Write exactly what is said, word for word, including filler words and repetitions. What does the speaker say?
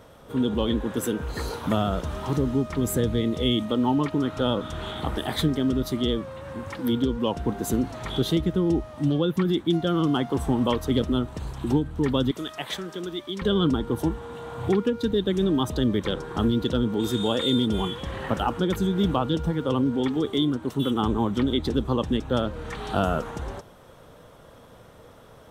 ফোনে ব্লগিং করতেছেন বা হয়তো GoPro সেভেন এইট বা নর্মাল কোনো একটা আপনি অ্যাকশন ক্যামেরা হচ্ছে গিয়ে ভিডিও ব্লগ করতেছেন, তো সেই ক্ষেত্রেও মোবাইল ফোনে যে ইন্টারনাল মাইক্রোফোন বা হচ্ছে গিয়ে আপনার GoPro বা যে কোনো অ্যাকশন ক্যামেরা যে ইন্টারনাল মাইক্রোফোন ওটার চেয়ে এটা কিন্তু মাস্ট টাইম বেটার। আমি যেটা আমি বলছি বয় এম এম ওয়ান, বাট আপনার কাছে যদি বাজেট থাকে তাহলে আমি বলবো এই মাইক্রোফোনটা না নেওয়ার জন্য। এর চেয়ে ভালো আপনি একটা